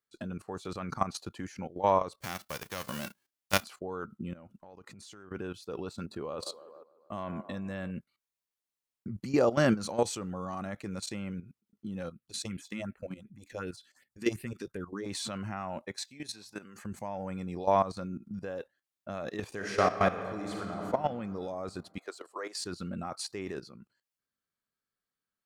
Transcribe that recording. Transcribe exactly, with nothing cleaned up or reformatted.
and enforces unconstitutional laws passed by the government. That's for, you know, all the conservatives that listen to us. Um, and then B L M is also moronic in the same, you know, the same standpoint, because they think that their race somehow excuses them from following any laws, and that uh, if they're shot by the police for not following the laws, it's because of racism and not statism.